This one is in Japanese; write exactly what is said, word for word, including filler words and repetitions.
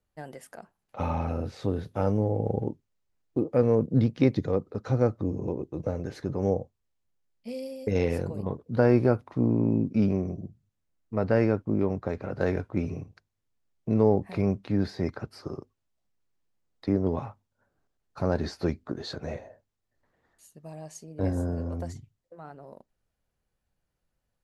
なんですか？ああ、そうです。あの、うあの、理系というか科学なんですけども、えー、すごい。えーあの大学院、まあ、大学よんかいから大学院のはい。研究生活っていうのはかなりストイックでしたね。素晴らしいうーです。私、ん。今、あの、